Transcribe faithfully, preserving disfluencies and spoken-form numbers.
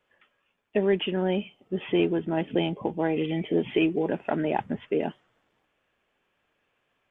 Originally, the sea was mostly incorporated into the seawater from the atmosphere.